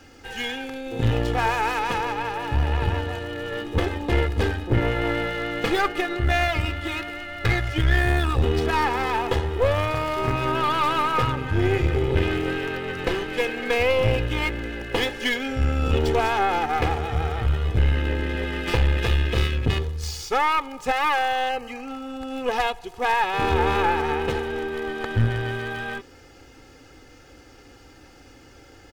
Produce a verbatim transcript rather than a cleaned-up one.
You try. You can make it if you try. Oh, baby, you can make it if you try. Sometime you have to cry.